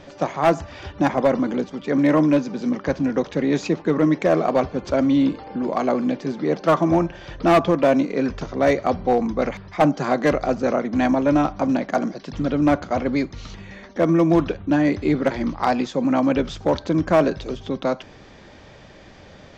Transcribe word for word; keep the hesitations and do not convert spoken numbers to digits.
استحاز نا حبار مجلس وتيم نيروم نزب زملكتنا دكتور يوسف قبر ميكال أبال فتسامي لو على النتز بإرتراخمون ناتو دانيال تخلاي أبو مبر حانت هاجر أزراري بناي مالنا أبناي كالم حتة مدبنا كقربي كم لمود ناي إبراهيم علي سومنا مدب سبورتن كالت أستوتات